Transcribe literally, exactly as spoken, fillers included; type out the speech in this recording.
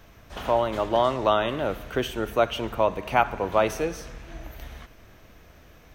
following a long line of Christian reflection called The Capital Vices.